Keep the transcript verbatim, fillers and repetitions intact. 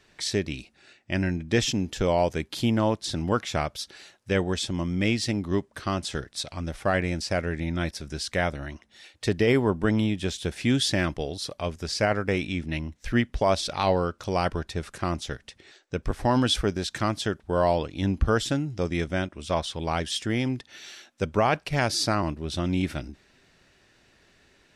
City. And in addition to all the keynotes and workshops, there were some amazing group concerts on the Friday and Saturday nights of this gathering. Today we're bringing you just a few samples of the Saturday evening three-plus hour collaborative concert. The performers for this concert were all in person, though the event was also live streamed. The broadcast sound was uneven.